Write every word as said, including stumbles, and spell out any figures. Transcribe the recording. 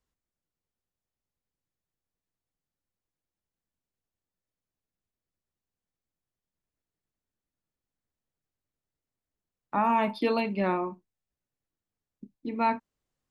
Ah, que legal. Que bacana.